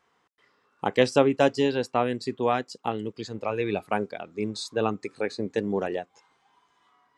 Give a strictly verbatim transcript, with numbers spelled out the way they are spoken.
Aquests habitatges estaven situats al nucli central de Vilafranca, dins de l'antic recinte emmurallat.